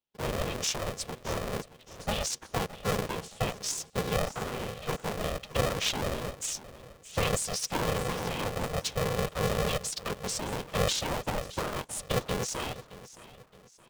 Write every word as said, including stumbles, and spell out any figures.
Shots with the please click here to fix your hyperlink error show notes. Thanks to Scott for that. We'll return on the next episode and share our thoughts and insight.